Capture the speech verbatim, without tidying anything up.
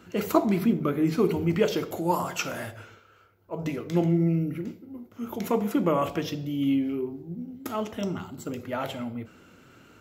E Fabi Fibra, che di solito mi piace qua, cioè, oddio, non, con Fabi Fibra è una specie di alternanza, mi piace, non mi